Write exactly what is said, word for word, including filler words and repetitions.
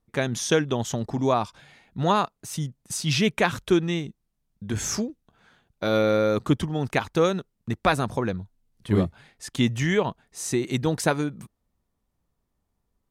quand même seul dans son couloir. Moi, si, si j'ai cartonné de fou, euh, que tout le monde cartonne, n'est pas un problème. Tu oui. vois. Ce qui est dur, c'est... Et donc, ça veut...